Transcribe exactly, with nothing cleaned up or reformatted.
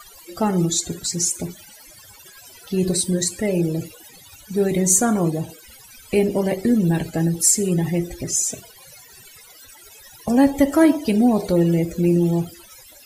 kannustuksesta. Kiitos myös teille, joiden sanoja en ole ymmärtänyt siinä hetkessä. Olette kaikki muotoilleet minua